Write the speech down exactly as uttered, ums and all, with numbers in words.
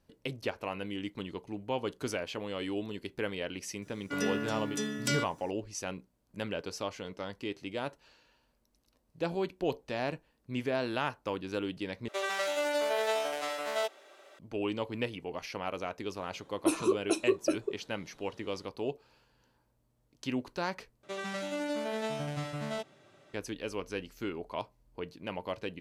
egyáltalán nem illik mondjuk a klubba, vagy közel sem olyan jó mondjuk egy Premier League szinten, mint a Moldenál, ami nyilvánvaló, hiszen nem lehet összehasonlítani két ligát, de hogy Potter, mivel látta, hogy az elődjének Bowleynak, hogy ne hívogassa már az átigazolásokkal kapcsolatban, mert ő edző, és nem sportigazgató, kirúgták, hogy ez volt az egyik fő oka, hogy nem akart együtt